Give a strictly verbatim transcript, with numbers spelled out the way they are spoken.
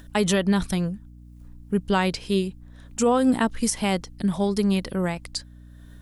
"I dread nothing," replied he, drawing up his head and holding it erect.